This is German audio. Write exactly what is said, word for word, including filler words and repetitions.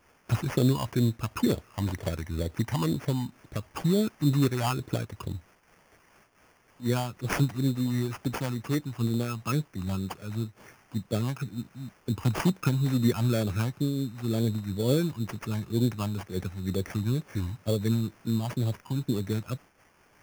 Das ist ja nur auf dem Papier, haben Sie gerade gesagt. Wie kann man vom Papier in die reale Pleite kommen? Ja, das sind eben die Spezialitäten von der Bankbilanz. Also die Bank, im Prinzip könnten Sie die Anleihen halten, solange wie Sie wollen und sozusagen irgendwann das Geld dafür wieder kriegen. Mhm. Aber wenn massenhaft Kunden ihr Geld ab